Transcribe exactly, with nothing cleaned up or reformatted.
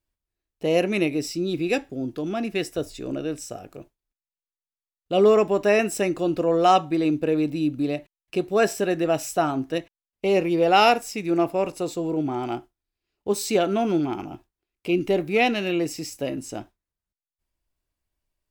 termine che significa appunto manifestazione del sacro. La loro potenza incontrollabile e imprevedibile, che può essere devastante, è il rivelarsi di una forza sovrumana, ossia non umana, che interviene nell'esistenza.